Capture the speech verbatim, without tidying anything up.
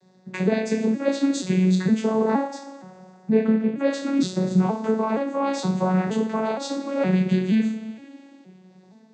Negative investment schemes control that. Liquid investments does not provide advice on financial products and will only give you